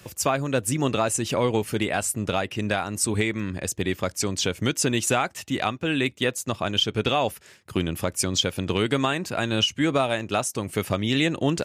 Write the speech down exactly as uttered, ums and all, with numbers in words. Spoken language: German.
auf zweihundertsiebenunddreißig Euro für die ersten drei Kinder anzuheben. S P D-Fraktionschef Mützenich sagt, die Ampel legt jetzt noch eine Schippe drauf. Grünen-Fraktionschefin Dröge meint, eine spürbare Entlastung für Familien und